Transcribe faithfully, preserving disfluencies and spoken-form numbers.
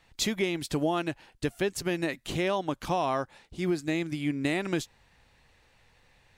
Two games to one. Defenseman Cale Makar, he was named the unanimous